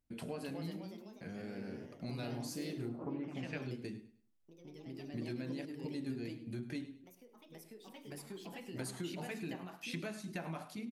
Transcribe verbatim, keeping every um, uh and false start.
Trois amis, euh, on a lancé le premier concert de paix, mais de manière premier degré, de paix. Parce que, en fait, parce que, en fait, je sais pas si tu as remarqué,